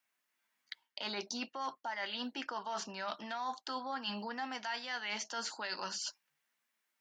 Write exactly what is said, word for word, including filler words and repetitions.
El equipo paralímpico bosnio no obtuvo ninguna medalla de estos Juegos.